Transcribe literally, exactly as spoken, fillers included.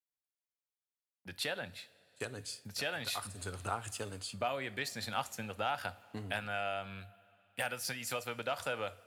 De challenge. Challenge. De challenge. De achtentwintig dagen challenge. Bouwen je business in achtentwintig dagen. Mm. En um, ja, dat is iets wat we bedacht hebben.